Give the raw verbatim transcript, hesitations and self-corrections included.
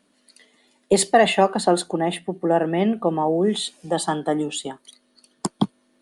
És per això que se'ls coneix popularment com a ulls de Santa Llúcia.